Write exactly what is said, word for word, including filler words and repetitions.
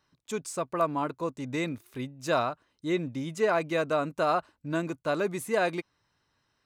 ಚುಚ್ ಸಪ್ಪಳಾ ಮಾಡ್ಕೋತ್ ಇದೇನ್ ಫ್ರಿಜ್ಜಾ ಏನ್ ಡಿಜೆ ಆಗ್ಯಾದಾ ಅಂತ ನಂಗ್ ತಲಿಬಿಸಿ ಆಗ್ಲಿಕತ್ತದ.